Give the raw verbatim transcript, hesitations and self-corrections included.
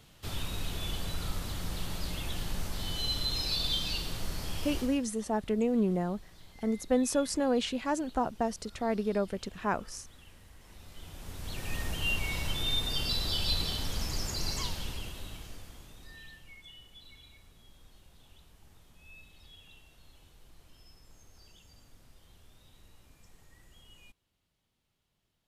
Kate leaves this afternoon, you know, and it's been so snowy she hasn't thought best to try to get over to the house.